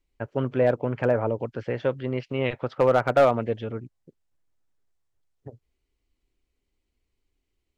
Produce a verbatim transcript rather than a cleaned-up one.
কোন প্লেয়ার কোন খেলায় ভালো করতেছে, এসব জিনিস নিয়ে খোঁজ খবর রাখাটাও আমাদের জরুরি।